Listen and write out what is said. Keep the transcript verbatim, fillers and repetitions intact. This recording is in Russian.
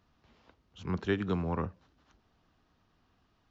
смотреть гоморра